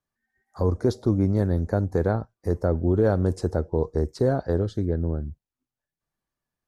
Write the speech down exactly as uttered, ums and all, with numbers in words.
Aurkeztu ginen enkantera eta gure ametsetako etxea erosi genuen.